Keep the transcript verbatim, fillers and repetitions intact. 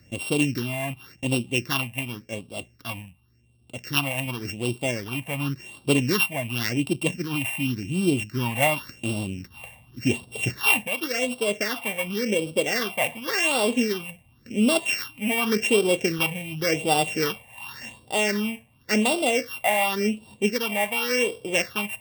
uh, shutting down, and they, they kind of had a, a, a, a camera angle that was way far away from him. But in this one, yeah, we could definitely see that he is grown up, and yeah. Maybe I'm still faster than humans, but I was like, wow, he is much more mature looking than he was last year. Um, and my notes, um, we get another reference